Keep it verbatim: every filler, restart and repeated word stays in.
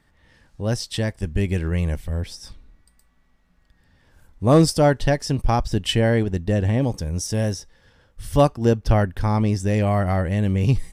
Let's check the Bigot Arena first. Lone Star Texan pops a cherry with a dead Hamilton. Says, fuck libtard commies, they are our enemy.